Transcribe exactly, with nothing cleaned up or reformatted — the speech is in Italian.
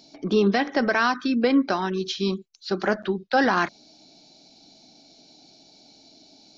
di invertebrati bentonici, soprattutto larve.